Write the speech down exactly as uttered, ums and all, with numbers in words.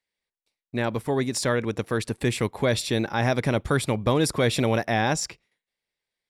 Now, before we get started with the first official question, I have a kind of personal bonus question I want to ask.